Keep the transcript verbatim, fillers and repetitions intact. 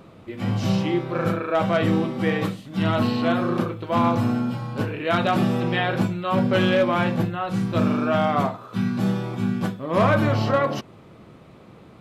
И мечи пропоют песни о жертвах, рядом смерть, но плевать на страх. Обижавший